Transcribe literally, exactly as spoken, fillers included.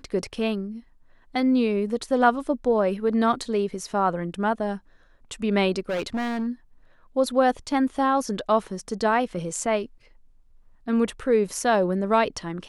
good king, and knew that the love of a boy who would not leave his father and mother, to be made a great man, was worth ten thousand offers to die for his sake, and would prove so when the right time